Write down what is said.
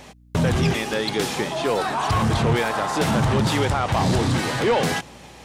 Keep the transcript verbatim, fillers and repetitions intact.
在今年的一个选秀的球员来讲，是很多机会他要把握住。哎呦，